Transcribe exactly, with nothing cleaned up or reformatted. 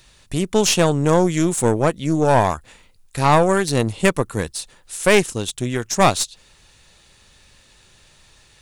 People shall know you for what you are, cowards and hypocrites, faithless to your trust.